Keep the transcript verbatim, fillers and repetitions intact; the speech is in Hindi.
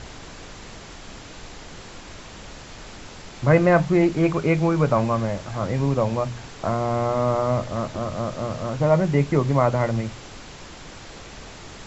भाई मैं आपको एक एक, एक मूवी बताऊंगा मैं, हाँ एक मूवी बताऊंगा। आ, आ, आ, आ, आ, आ, शायद आपने देखी होगी माधाड़ में।